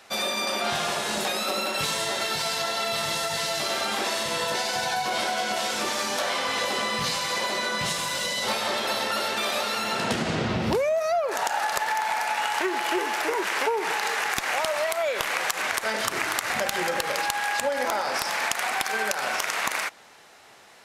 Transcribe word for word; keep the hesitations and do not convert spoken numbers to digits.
Thank you. Thank you very much. Swing hands. Swing hands.